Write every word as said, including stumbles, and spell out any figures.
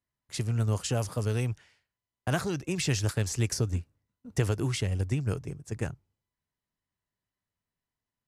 מקשיבים לנו עכשיו, חברים, אנחנו יודעים שיש לכם סליק סודי. תוודאו שהילדים לא יודעים את זה גם.